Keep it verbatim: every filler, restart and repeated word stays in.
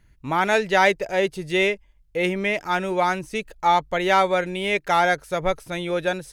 मानल जाइत अछि जे एहिमे आनुवंशिक आ पर्यावरणीय कारकसभक संयोजन